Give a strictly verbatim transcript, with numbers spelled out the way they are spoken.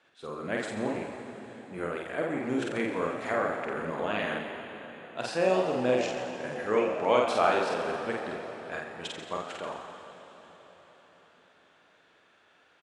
So the next morning, nearly every newspaper character in the land assailed the measure and hurled broadsides of invective at Mister Buckstone.